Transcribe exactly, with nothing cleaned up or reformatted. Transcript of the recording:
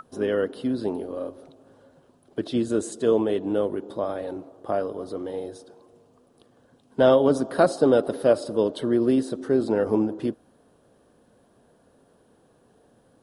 they are accusing you of." But Jesus still made no reply, and Pilate was amazed. Now it was the custom at the festival to release a prisoner whom the people